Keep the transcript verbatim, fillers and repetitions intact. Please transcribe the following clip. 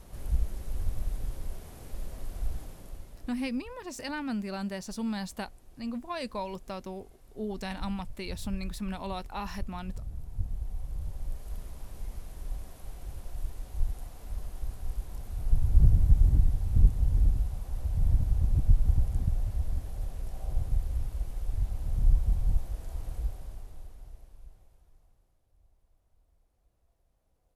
No hei, millaisessa elämäntilanteessa sun mielestä niin voi kouluttautua uuteen ammattiin, jos on niin semmoinen olo, että ah, että mä oon nyt